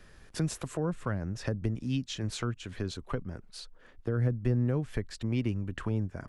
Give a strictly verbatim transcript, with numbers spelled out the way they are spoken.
Since the four friends had been each in search of his equipments, there had been no fixed meeting between them.